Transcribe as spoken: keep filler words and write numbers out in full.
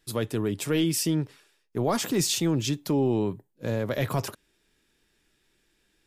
vai ter Ray Tracing. Eu acho que eles tinham dito... É, é quatro K.